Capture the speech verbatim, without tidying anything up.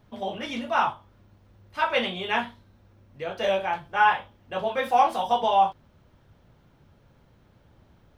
ผมได้ยินหรือเปล่าถ้าเป็นอย่างนี้นะเดี๋ยวเจอกันได้เดี๋ยวผมไปฟ้องสคบ